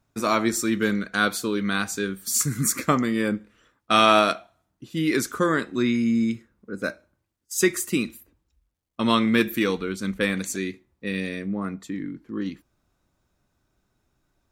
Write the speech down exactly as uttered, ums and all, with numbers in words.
has obviously been absolutely massive since coming in. Uh, he is currently, what is that, sixteenth among midfielders in fantasy in one, two, three,